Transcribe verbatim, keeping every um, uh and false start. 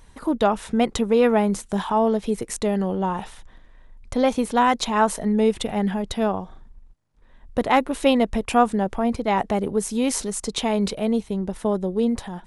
Micheldorf meant to rearrange the whole of his external life, to let his large house and move to an hotel. But Agrafena Petrovna pointed out that it was useless to change anything before the winter.